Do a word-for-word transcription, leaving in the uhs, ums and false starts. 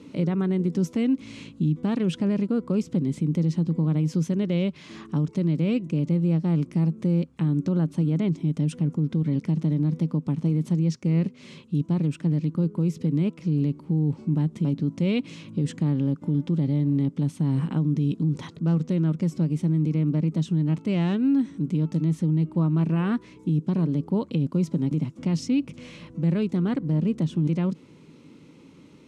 eramanen dituzten Ipar Euskal Herriko ekoizpenez interesatuko gara zuzen ere, aurten ere Gerediaga elkarte antolatzailearen eta Euskal Kultur elkartearen arteko partaidetzari esker Ipar Euskal Herriko ekoizpenek leku bat baitute Euskal Kulturaren plaza handi untan. Ba urten aurkeztuak izanen diren berritasunen artean, diotenez euneko hamarra iparraldeko ekoizpenak dira. Kasik berrogeita hamar berritasun dira urte.